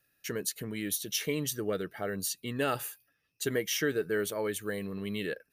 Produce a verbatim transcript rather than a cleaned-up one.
instruments can we use to change the weather patterns enough to make sure that there's always rain when we need it?